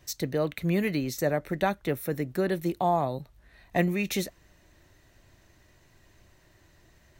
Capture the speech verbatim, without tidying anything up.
to build communities that are productive for the good of the all and reaches